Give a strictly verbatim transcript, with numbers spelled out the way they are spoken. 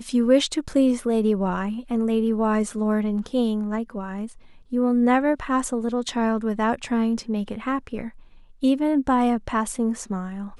If you wish to please Lady Y and Lady Y's lord and king likewise, you will never pass a little child without trying to make it happier, even by a passing smile.